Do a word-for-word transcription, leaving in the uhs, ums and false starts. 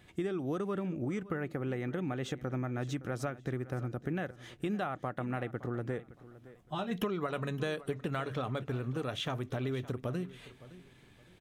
இதில் ஒருவரும் உயிர் பிழைக்கவில்லை என்று மலேசிய பிரதமர் நஜீப் ரசாக் தெரிவித்திருந்த பின்னர் இந்த ஆர்ப்பாட்டம் நடைபெற்றுள்ளது. ஆலைத்தொழில் வளமடைந்த எட்டு நாடுகள் அமைப்பிலிருந்து ரஷ்யாவை தள்ளி வைத்திருப்பது